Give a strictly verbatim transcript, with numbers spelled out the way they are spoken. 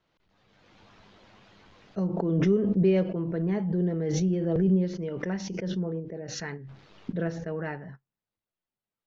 El conjunt ve acompanyat d'una masia de línies neoclàssiques molt interessant, restaurada.